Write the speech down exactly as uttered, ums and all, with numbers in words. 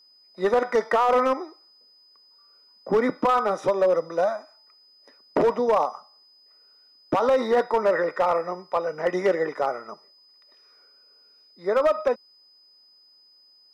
இதற்கு காரணம் குறிப்பா நான் சொல்ல விரும்பல, பொதுவா பல இயக்குநர்கள் காரணம், பல நடிகர்கள் காரணம். இருபத்தஞ்சு